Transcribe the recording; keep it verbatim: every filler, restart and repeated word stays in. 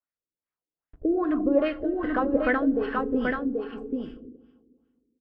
हून बड़े घट्ट कम्म पढ़ांदे पढ़ांदे इसी